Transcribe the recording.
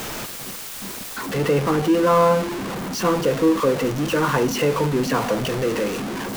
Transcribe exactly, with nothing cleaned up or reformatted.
你哋快啲啦，三隻都佢哋依家喺車公廟站等緊你哋，